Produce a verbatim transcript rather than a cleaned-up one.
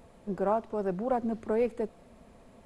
Gratë po edhe burrat në projekte